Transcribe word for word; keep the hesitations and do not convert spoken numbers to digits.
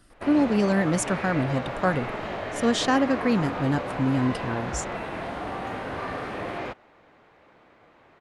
Colonel Wheeler and Mister Harmon had departed, so a shout of agreement went up from the young Carrolls.